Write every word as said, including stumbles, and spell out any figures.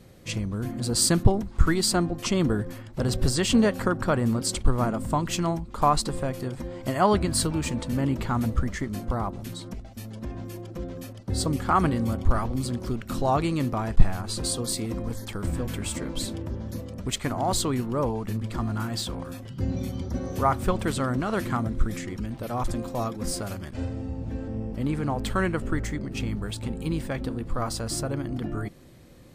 chamber is a simple, pre-assembled chamber that is positioned at curb cut inlets to provide a functional, cost-effective, and elegant solution to many common pretreatment problems. Some common inlet problems include clogging and bypass associated with turf filter strips, which can also erode and become an eyesore. Rock filters are another common pretreatment that often clog with sediment. And even alternative pretreatment chambers can ineffectively process sediment and debris.